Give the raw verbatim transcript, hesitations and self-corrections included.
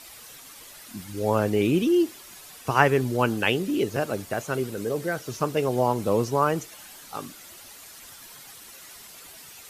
one eighty, five and one ninety. Is that like, that's not even the middle ground? So something along those lines. Um,